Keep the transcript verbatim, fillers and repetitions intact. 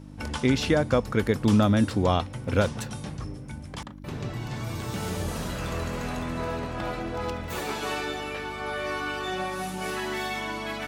Asia cup cricket tournament हुआ रद्द।